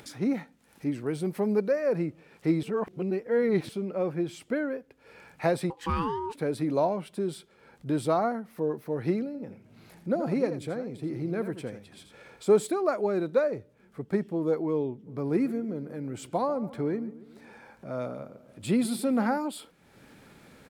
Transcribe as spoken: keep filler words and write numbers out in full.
He, he's risen from the dead. He, he's in the aeration of his spirit. Has he changed? Has he lost his desire for, for healing? No, he hadn't changed. He, he never changes. So it's still that way today for people that will believe him and, and respond to him. Uh, Jesus in the house?